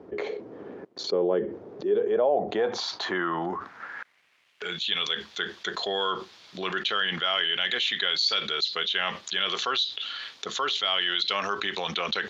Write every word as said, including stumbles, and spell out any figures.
So like it it all gets to, you know, the, the, the core libertarian value. And I guess you guys said this, but you know, you know, the first the first value is don't hurt people and don't take